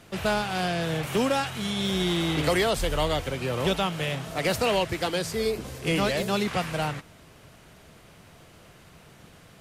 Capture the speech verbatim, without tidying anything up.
Falta eh, dura i... I que hauria de ser groga, crec jo, no? Jo també. Aquesta la vol picar Messi ell, no, eh? I no li prendran.